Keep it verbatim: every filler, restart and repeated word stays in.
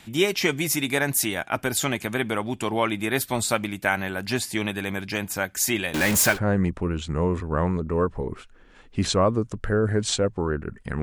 dieci avvisi di garanzia a persone che avrebbero avuto ruoli di responsabilità nella gestione dell'emergenza Xylella in Salento. He put his nose around the doorpost. He saw that the pair had separated and